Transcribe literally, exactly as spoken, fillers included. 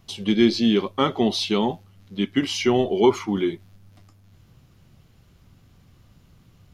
Des désirs inconscients, des pulsions refoulées.